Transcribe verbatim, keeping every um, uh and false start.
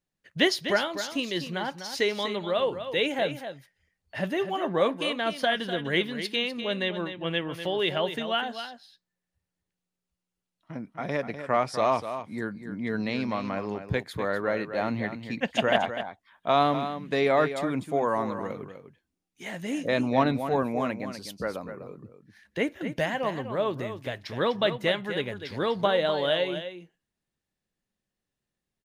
This, this Browns, Browns team is team not the same on the road. road. They have, they have have they have won a road game outside of the Ravens game when they were when they were fully healthy last? I had to cross off your your name on my little picks where I write it down here to keep track. Um, they are two and four on the road. Yeah, they and one and four and one against the spread on the road. They've been bad on the road. They've got drilled by Denver. They got drilled by L A.